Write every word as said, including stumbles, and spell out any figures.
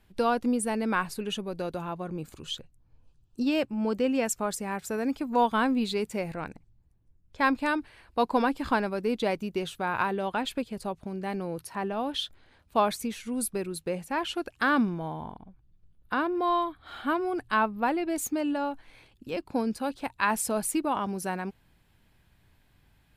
داد میزنه، محصولش رو با داد و هوار میفروشه. یه مدلی از فارسی حرف زدنه که واقعا ویژه تهرانه. کم کم با کمک خانواده جدیدش و علاقش به کتاب خوندن و تلاش، فارسیش روز به روز بهتر شد. اما اما همون اول بسم الله یه کنتاک اساسی با عمو زنم